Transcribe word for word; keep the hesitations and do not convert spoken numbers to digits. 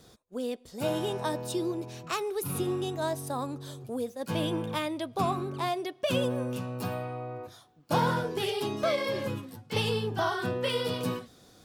We're playing a tune and we're singing a song with a bing and a bong and a bing. Bong, bing, bing, bing, bong, bing.